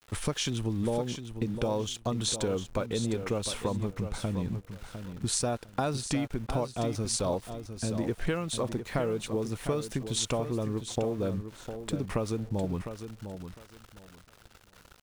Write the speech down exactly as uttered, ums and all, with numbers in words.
Reflections were long indulged undisturbed by any address from her companion, who sat as deep in thought as herself, and the appearance of the carriage was the first thing to startle and recall them to the present moment.